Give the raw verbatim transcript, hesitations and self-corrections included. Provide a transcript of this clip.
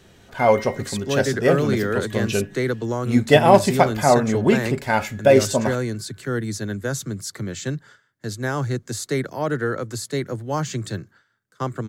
power dropping from the chest at the end of the Mythic Plus dungeon. You get artifact power in your weekly cache based on the Australian Securities and Investments Commission has now hit the state auditor of the state of Washington, compromising